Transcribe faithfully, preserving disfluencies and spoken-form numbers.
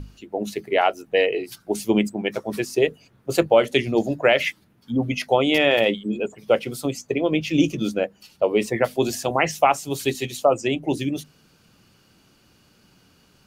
que vão ser criadas até possivelmente esse momento acontecer, você pode ter de novo um crash. E o Bitcoin é, e os criptoativos são extremamente líquidos, né? Talvez seja a posição mais fácil de você se desfazer, inclusive nos